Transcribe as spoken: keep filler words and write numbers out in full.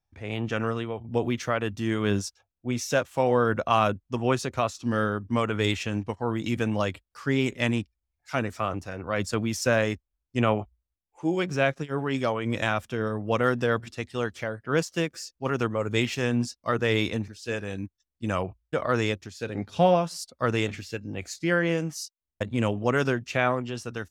campaign, generally what, what we try to do is we set forward uh, the voice of customer motivation before we even like create any kind of content, right? So we say, you know, who exactly are we going after? What are their particular characteristics? What are their motivations? Are they interested in, you know, are they interested in cost? Are they interested in experience? You know, what are their challenges that they're